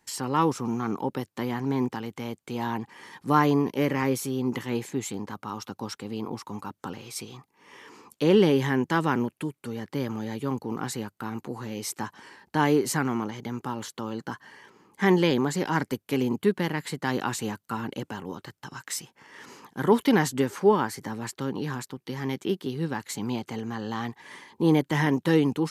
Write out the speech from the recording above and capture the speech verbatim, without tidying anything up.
lausunnan opettajan mentaliteettiaan vain eräisiin Dreyfusin tapausta koskeviin uskonkappaleisiin. Ellei hän tavannut tuttuja teemoja jonkun asiakkaan puheista tai sanomalehden palstoilta, hän leimasi artikkelin typeräksi tai asiakkaan epäluotettavaksi. Ruhtinas de Foix sitä vastoin ihastutti hänet ikihyväksi mietelmällään, niin että hän töin